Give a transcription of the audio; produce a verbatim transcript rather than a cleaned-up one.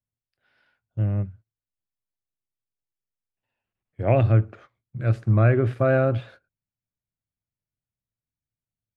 Äh, ja, halt ersten Mai gefeiert.